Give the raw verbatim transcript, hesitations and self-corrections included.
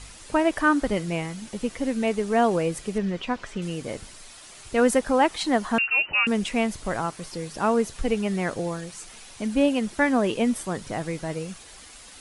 Quite a competent man, if he could have made the railways give him the trucks he needed. There was a collection of German transport officers always putting in their oars, and being infernally insolent to everybody.